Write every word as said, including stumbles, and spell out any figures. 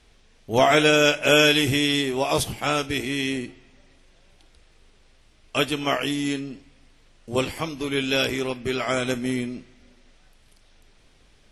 وعلى آله وأصحابه أجمعين والحمد لله رب العالمين.